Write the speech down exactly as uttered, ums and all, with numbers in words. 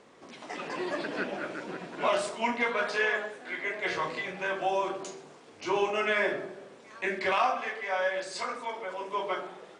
और स्कूल के बच्चे क्रिकेट के शौकीन थे, वो जो उन्होंने इनकलाब लेके आए सड़कों पे, उनको मैं